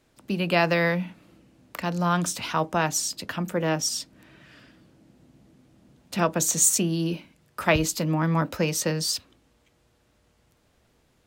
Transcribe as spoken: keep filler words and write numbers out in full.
be together. God longs to help us, to comfort us, to help us to see Christ in more and more places.